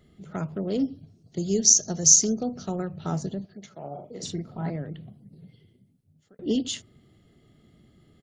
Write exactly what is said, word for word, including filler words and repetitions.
properly, the use of a single color positive control is required. For each